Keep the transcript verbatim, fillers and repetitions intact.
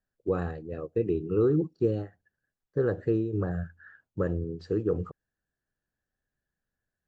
hòa vào cái điện lưới quốc gia. Tức là khi mà mình sử dụng